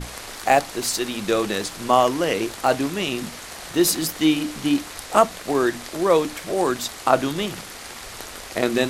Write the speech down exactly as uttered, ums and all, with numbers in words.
at the city known as Ma'ale Adumim. This is the, the upward road towards Adumim. And then